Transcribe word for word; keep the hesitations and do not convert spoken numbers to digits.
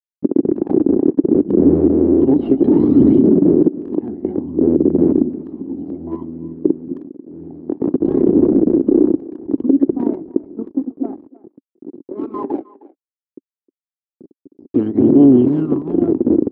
Hold shift to activate. There we go. We're gonna go now.